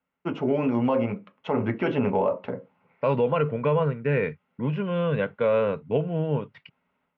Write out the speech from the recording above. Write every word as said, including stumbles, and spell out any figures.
좋은 음악인처럼 느껴지는 것 같아. 나도 너 말에 공감하는 게 요즘은 약간 너무 특히